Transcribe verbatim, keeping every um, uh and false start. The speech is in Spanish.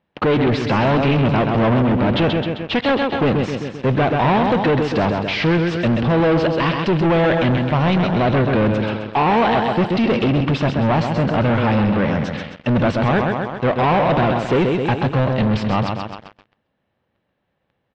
Upgrade your style game without blowing your budget? Check out Quince. They've got all the good stuff, shirts and polos, activewear, and fine leather goods, all at fifty to eighty percent less than other high-end brands. And the best part? They're all about safe, ethical, and responsible.